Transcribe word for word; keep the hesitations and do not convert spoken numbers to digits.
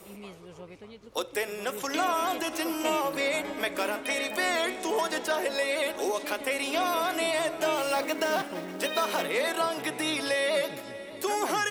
ओ तीन फुलां दे जिन्ना वेट मैं करा तेरी वेट तू हो जा चाहे लेट ओ अखां तेरियां ने ऐदां लगदा जिद्दां हरे रंग दी लेट तू हर